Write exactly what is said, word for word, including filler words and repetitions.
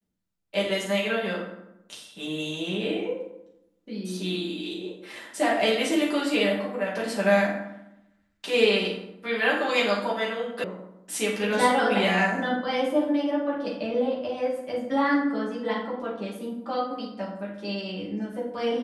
Él es negro, yo. ¿Qué? Sí. ¿Qué? O sea, a él se le considera como una persona que, primero, como que no come nunca, siempre en su Claro, o sea, comida. no puede ser negro porque él es, es blanco, sí, blanco porque es incógnito, porque no se puede